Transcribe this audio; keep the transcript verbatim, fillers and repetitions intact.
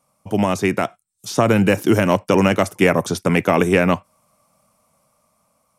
luopumaan siitä sudden death yhden ottelun ekasta kierroksesta, mikä oli hieno,